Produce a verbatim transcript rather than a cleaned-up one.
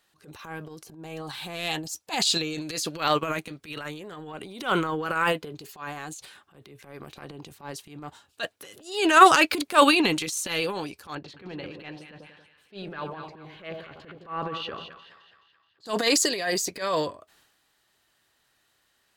comparable to male hair, and especially in this world when I can be like, you know what, you don't know what I identify as. I do very much identify as female, but you know, I could go in and just say, oh, you can't discriminate against a female wanting a haircut at a barber shop. So basically I used to go